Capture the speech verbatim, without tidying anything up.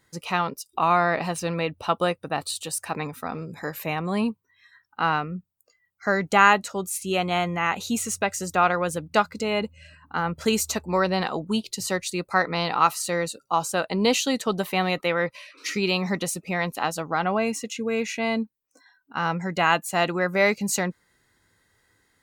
accounts are has been made public, but that's just coming from her family. Um, her dad told C N N that he suspects his daughter was abducted. Um, police took more than a week to search the apartment. Officers also initially told the family that they were treating her disappearance as a runaway situation. Um, her dad said, "We're very concerned